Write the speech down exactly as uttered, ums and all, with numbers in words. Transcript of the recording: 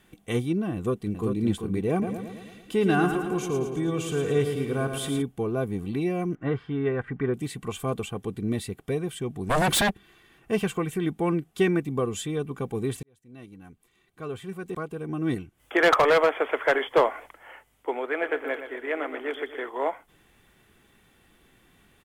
Έγινα εδώ την κοντινή στον Πειραιά και είναι άνθρωπος ο οποίος έχει γράψει πολλά βιβλία, έχει αφιπηρετήσει προσφάτως από την μέση εκπαίδευση όπου δίδαξε. Έχει ασχοληθεί λοιπόν και με την παρουσία του Καποδίστρια στην Αίγινα. Καλώς ήρθατε, Πάτερ Εμμανουήλ. Κύριε Χολέβα, σας ευχαριστώ που μου δίνετε την ευκαιρία να μιλήσω και εγώ